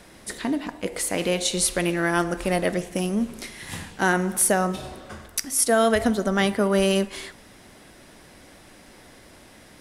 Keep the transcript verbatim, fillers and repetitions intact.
She's kind of excited. She's running around looking at everything. Um, so stove, it comes with a microwave.